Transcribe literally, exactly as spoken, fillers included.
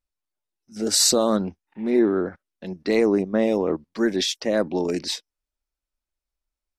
The Sun, Mirror and Daily Mail are British tabloids.